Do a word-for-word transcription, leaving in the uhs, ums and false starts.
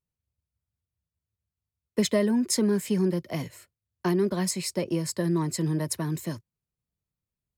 Bestellung Zimmer vierhundertelf, einunddreißigster erster neunzehnhundertzweiundvierzig.